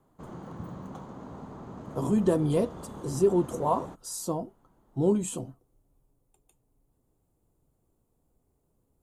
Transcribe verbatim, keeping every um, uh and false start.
Rue d'Amiette, zéro trois, cent Montluçon